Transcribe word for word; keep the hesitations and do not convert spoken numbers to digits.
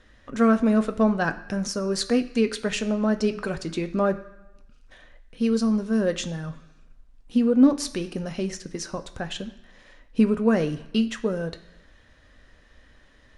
drive me off upon that, and so escaped the expression of my deep gratitude. My... He was on the verge now. He would not speak in the haste of his hot passion. He would weigh each word.